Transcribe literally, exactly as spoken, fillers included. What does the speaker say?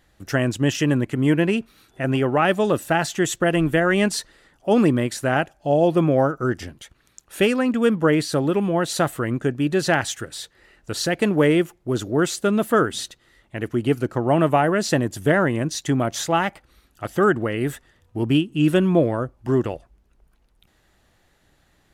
Transmission in the community, and the arrival of faster-spreading variants only makes that all the more urgent. Failing to embrace a little more suffering could be disastrous. The second wave was worse than the first, and if we give the coronavirus and its variants too much slack, a third wave will be even more brutal.